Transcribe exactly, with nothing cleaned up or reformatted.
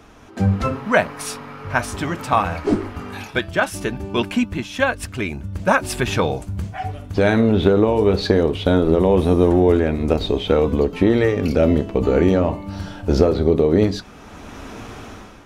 Rex has to retire, but Justin will keep his shirts clean, that's for sure. Sem zelo vesel, sem zelo zadovoljen, da so se odločili, da mi podarijo za zgodovinski.